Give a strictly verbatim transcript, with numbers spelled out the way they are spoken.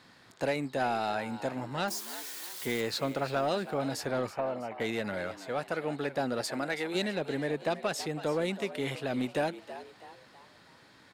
treinta internos más que son trasladados y que van a ser alojados en la Arcadia Nueva. Se va a estar completando la semana que viene la primera etapa, ciento veinte, que es la mitad